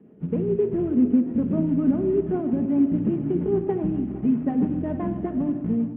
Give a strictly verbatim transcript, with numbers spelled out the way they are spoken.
Venditori che propongono ogni cosa, gente che si incrocia e si saluta ad alta voce.